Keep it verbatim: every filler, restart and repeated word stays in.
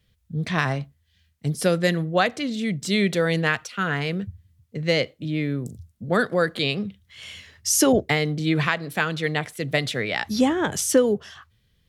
Okay. And so then what did you do during that time that you weren't working? So, and you hadn't found your next adventure yet? Yeah. So